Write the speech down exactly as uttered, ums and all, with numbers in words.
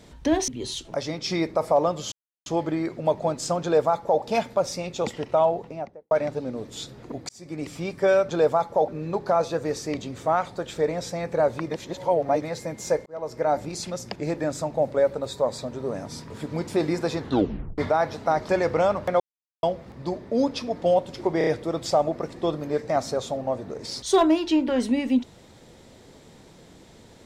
Isso. A gente está falando sobre uma condição de levar qualquer paciente ao hospital em até quarenta minutos. O que significa de levar, qual... no caso de A V C e de infarto, a diferença entre a vida e a diferença entre sequelas gravíssimas e redenção completa na situação de doença. Eu fico muito feliz da gente ter a oportunidade de estar aqui celebrando a inauguração do último ponto de cobertura do SAMU para que todo mineiro tenha acesso ao cento e noventa e dois. Somente em dois mil e vinte